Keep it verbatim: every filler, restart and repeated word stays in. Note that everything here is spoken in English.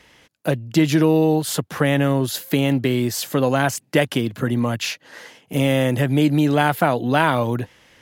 a digital Sopranos fan base for the last decade pretty much, and have made me laugh out loud